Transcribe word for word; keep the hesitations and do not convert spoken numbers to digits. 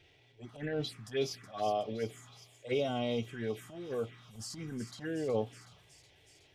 the inner disk uh, with A I A three oh four, you see the material